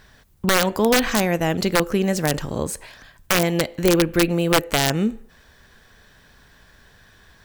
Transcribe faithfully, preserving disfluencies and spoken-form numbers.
My uncle would hire them to go clean his rentals, and they would bring me with them.